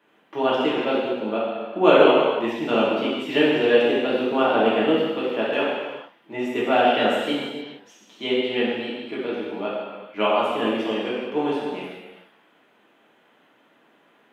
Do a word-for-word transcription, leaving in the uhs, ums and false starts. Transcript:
Pour acheter le pass de combat. Ou alors, des skins dans leur boutique. Si jamais vous avez acheté le pass de combat avec un autre code créateur, n'hésitez pas à acheter un skin qui est du même prix que le pass de combat. Genre un skin à huit cents U P pour me soutenir.